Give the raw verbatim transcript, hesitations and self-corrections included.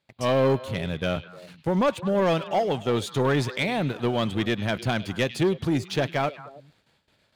Oh, Canada. For much more on all of those stories and the ones we didn't have time to get to, please check out